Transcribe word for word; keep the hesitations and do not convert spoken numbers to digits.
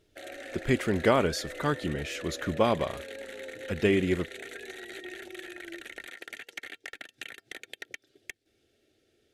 The patron goddess of Carchemish was Kubaba, a deity of a